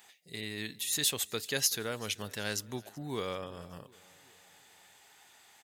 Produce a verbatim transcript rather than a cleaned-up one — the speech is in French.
Et tu sais, sur ce podcast-là, moi, je m'intéresse beaucoup à,